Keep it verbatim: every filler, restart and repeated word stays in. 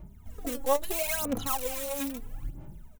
กูก็พยายามทำ